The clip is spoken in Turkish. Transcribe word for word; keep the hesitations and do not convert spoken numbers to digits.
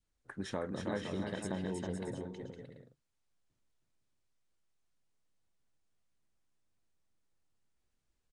Dışarıdan her şeyin kendine olacak yok ya.